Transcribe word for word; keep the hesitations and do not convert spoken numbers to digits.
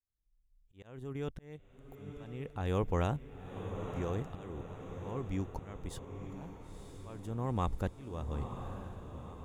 ইয়াৰ জৰিয়তে কোম্পানীৰ আয়ৰ পৰা ব্যয় আৰু কৰ বিয়োগ কৰাৰ পিছত উপাৰ্জনৰ মাপকাঠি লোৱা হয়।